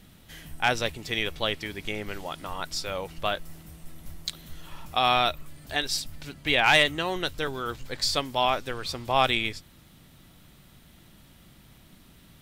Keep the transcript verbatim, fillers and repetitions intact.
as I continue to play through the game and whatnot. So, but, uh, and it's, but yeah, I had known that there were like, some bo there were some bodies